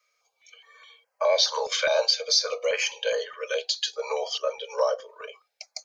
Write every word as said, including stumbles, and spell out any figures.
Arsenal fans have a celebration day related to the North London rivalry.